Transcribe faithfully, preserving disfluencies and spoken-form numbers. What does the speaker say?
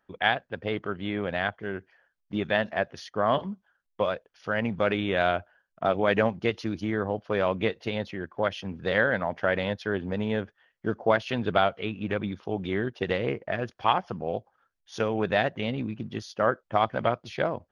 at the pay-per-view and after the event at the Scrum. But for anybody uh, uh, who I don't get to here, hopefully I'll get to answer your questions there, and I'll try to answer as many of your questions about A E W Full Gear today as possible. So with that, Danny, we can just start talking about the show.